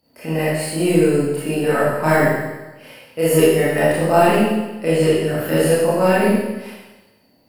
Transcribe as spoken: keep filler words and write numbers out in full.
connects you to your partner? Is it your mental body? Is it your physical body?